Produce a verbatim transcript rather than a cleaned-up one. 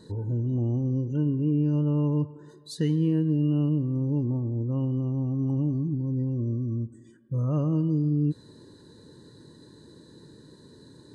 سيدنا مولانا محمد وآله